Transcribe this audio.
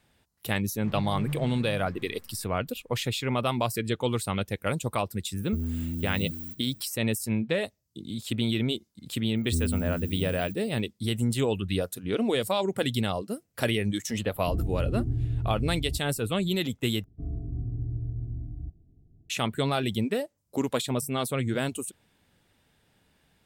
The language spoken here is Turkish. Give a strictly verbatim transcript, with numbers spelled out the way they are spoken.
kendisinin damağındaki, onun da herhalde bir etkisi vardır. O şaşırmadan bahsedecek olursam da tekrardan çok altını çizdim. Yani ilk senesinde iki bin yirmi iki bin yirmi bir sezonu herhalde Villarreal'de, yani yedinci oldu diye hatırlıyorum. UEFA Avrupa Ligi'ni aldı. Kariyerinde üçüncü defa aldı bu arada. Ardından geçen sezon yine ligde yedi. Şampiyonlar Ligi'nde grup aşamasından sonra Juventus